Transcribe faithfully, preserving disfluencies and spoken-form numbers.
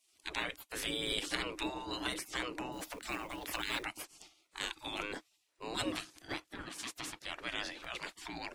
about the Istanbul, Istanbul Football Rules for Habits uh, on Monday. Right, the rest has disappeared. Where is it? Where's my phone?